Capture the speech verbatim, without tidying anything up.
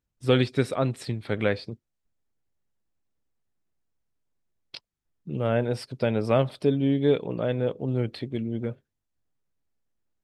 Soll ich das Anziehen vergleichen? Nein, es gibt eine sanfte Lüge und eine unnötige Lüge.